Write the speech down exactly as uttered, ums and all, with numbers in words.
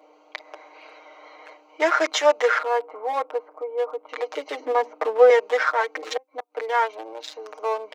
Я хочу отдыхать в отпуск уехать, улететь из Москвы, отдыхать, лежать на пляже, на шезлонге,